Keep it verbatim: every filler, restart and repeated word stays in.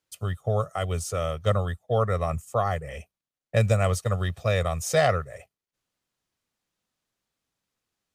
to record. I was uh, going to record it on Friday, and then I was going to replay it on Saturday.